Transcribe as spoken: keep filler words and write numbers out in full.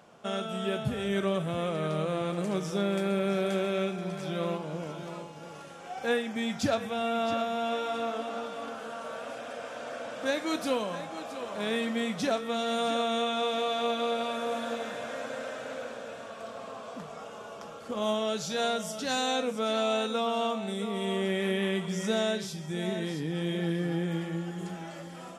یه پیراهن حسین جان ای بی کفن بگو تو ای بی کفن کاش از کربلا میگذشتی